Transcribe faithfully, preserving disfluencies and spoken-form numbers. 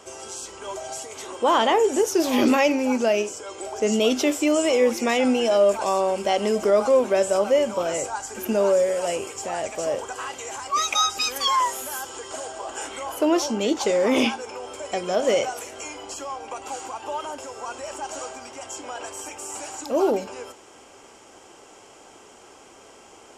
Wow, that this is reminding me, like, the nature feel of it. It reminded me of um that new girl group, Red Velvet, but it's nowhere like that. But so much nature. I love it. Oh.